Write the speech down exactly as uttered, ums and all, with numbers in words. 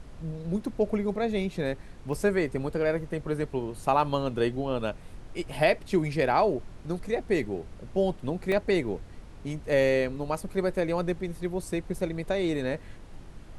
muito pouco ligam pra gente, né? Você vê, tem muita galera que tem, por exemplo, salamandra, iguana, e réptil em geral, não cria apego. Ponto, não cria apego. E, é, no máximo que ele vai ter ali é uma dependência de você, porque você alimenta ele, né?